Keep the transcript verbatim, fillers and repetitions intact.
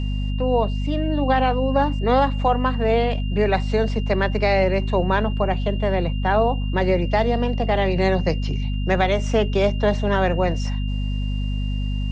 tuvo sin lugar a dudas nuevas formas de violación sistemática de derechos humanos por agentes del Estado, mayoritariamente Carabineros de Chile. Me parece que esto es una vergüenza.